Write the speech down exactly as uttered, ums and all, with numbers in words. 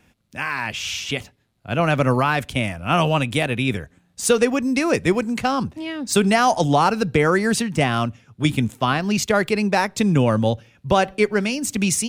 Ah, shit. I don't have an Arrive can. I don't want to get it either. So they wouldn't do it. They wouldn't come. Yeah. So now a lot of the barriers are down. We can finally start getting back to normal, but it remains to be seen